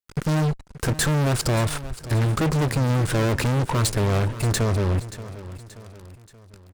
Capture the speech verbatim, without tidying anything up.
Tattoon left off, and a good-looking young fellow came across the yard into a village.